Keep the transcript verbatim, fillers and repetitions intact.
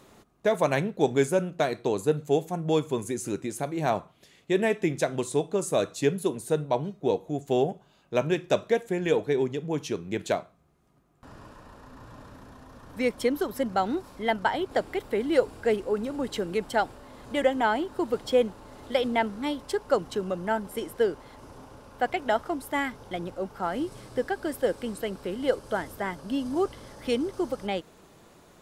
Theo phản ánh của người dân tại tổ dân phố Phan Bôi, phường Dị Sử, thị xã Mỹ Hào, hiện nay tình trạng một số cơ sở chiếm dụng sân bóng của khu phố làm nơi tập kết phế liệu gây ô nhiễm môi trường nghiêm trọng. Việc chiếm dụng sân bóng làm bãi tập kết phế liệu gây ô nhiễm môi trường nghiêm trọng. Điều đáng nói, khu vực trên lại nằm ngay trước cổng trường mầm non Dị Sử và cách đó không xa là những ống khói từ các cơ sở kinh doanh phế liệu tỏa ra nghi ngút, khiến khu vực này